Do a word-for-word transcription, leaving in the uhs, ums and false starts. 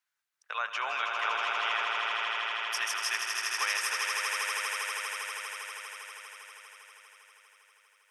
Ela Jonga, que é hoje em dia, não sei se você conhece.